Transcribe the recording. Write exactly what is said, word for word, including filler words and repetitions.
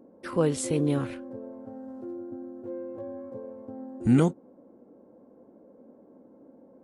Dijo el Señor. No